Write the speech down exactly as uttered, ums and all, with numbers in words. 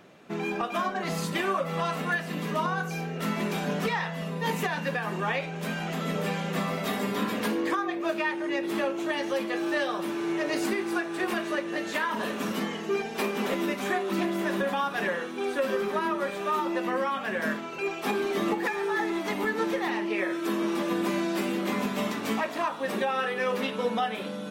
A vomitous stew of phosphorescent dross? Yeah, that sounds about right. Comic book acronyms don't translate to film, and the suits look too much like pajamas. If the trip tips the thermometer, so the flowers fog the barometer, what kind of life do you think we're looking at here? I talk with God and owe people money.